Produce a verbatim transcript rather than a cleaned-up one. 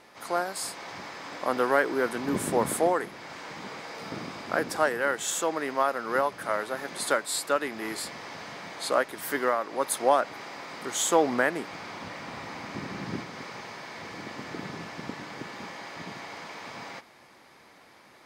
class. On the right we have the new four forty. I tell you, there are so many modern rail cars. I have to start studying these so I can figure out what's what. There's so many.